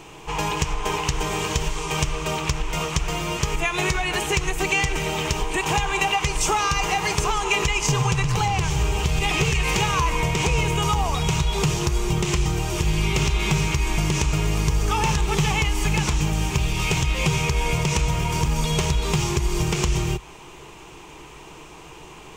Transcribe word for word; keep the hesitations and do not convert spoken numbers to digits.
Family, we ready to sing this again? Declaring that every tribe, every tongue and nation would declare that He is God, He is the Lord. Go ahead and put your hands together.